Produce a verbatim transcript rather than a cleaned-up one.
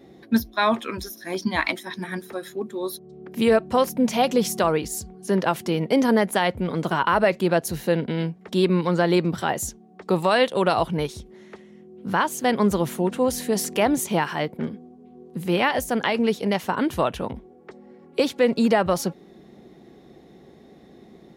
missbraucht und es reichen ja einfach eine Handvoll Fotos. Wir posten täglich Stories, sind auf den Internetseiten unserer Arbeitgeber zu finden, geben unser Leben preis. Gewollt oder auch nicht. Was, wenn unsere Fotos für Scams herhalten? Wer ist dann eigentlich in der Verantwortung? Ich bin Ida Bosse.